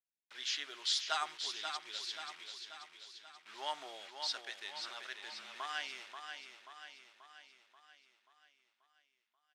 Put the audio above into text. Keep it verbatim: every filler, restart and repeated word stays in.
riceve lo stampo dell'ispirazione divina. L'uomo, sapete, non avrebbe mai